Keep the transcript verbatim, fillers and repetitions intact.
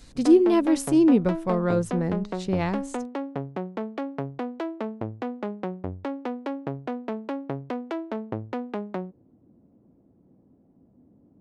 "Did you never see me before, Rosamond?" she asked.